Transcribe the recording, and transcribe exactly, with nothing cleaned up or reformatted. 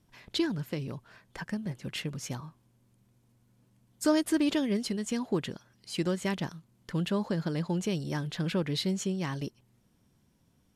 这样的费用他根本就吃不消。作为自闭症人群的监护者，许多家长同周慧和雷鸿渐一样承受着身心压力。